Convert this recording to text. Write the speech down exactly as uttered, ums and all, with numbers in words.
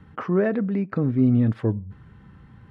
incredibly convenient for